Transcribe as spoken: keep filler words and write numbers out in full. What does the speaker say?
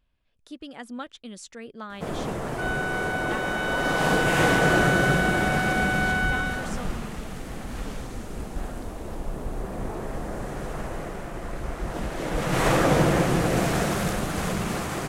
keeping as much in a straight line as she could. She found herself